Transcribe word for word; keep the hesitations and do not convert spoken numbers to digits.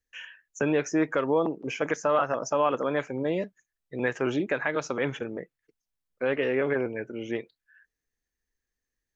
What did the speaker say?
ثاني اكسيد الكربون مش فاكر سبعة سبعة ولا ثمانية في المية. النيتروجين كان حاجه وسبعين في المية. فاكر الاجابه كانت النيتروجين.